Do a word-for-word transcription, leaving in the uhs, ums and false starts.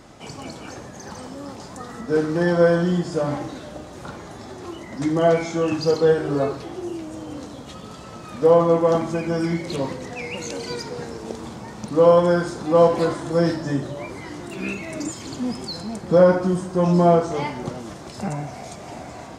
Del Vera Elisa, Di Marcio Isabella, Donovan Federico, Flores Lopez Freddi, Pratus Tommaso,